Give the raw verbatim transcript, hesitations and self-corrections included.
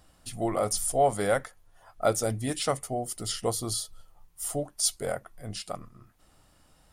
wohl als Vorwerk, als ein Wirtschaftshof des Schlosses Vogtsberg entstanden.